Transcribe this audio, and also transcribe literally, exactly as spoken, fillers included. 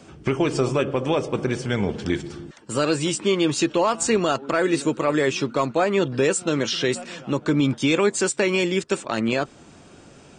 Приходится ждать по двадцать, по тридцать минут лифт. За разъяснением ситуации мы отправились в управляющую компанию ДЭС номер шесть, но комментировать состояние лифтов они